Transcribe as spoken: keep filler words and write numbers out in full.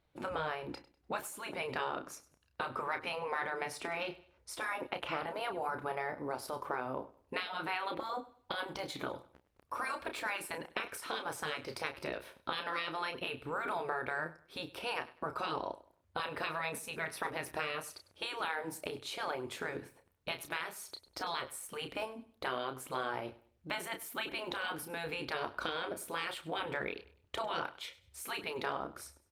The Mind with Sleeping Dogs, a gripping murder mystery starring Academy Award winner Russell Crowe. Now available on digital. Crowe portrays an ex-homicide detective unraveling a brutal murder he can't recall. Uncovering secrets from his past, he learns a chilling truth. It's best to let sleeping dogs lie. Visit sleeping dogs movie dot com slash Wondery to watch Sleeping Dogs.